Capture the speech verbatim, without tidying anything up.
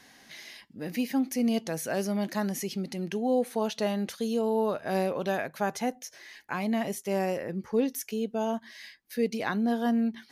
Wie funktioniert das? Also man kann es sich mit dem Duo vorstellen, Trio äh, oder Quartett. Einer ist der Impulsgeber für die anderen.